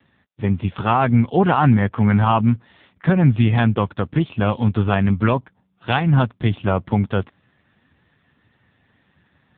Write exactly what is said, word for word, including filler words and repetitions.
Wenn Sie Fragen oder Anmerkungen haben, können Sie Herrn Doktor Pichler unter seinem Blog reinhard pichler punkt at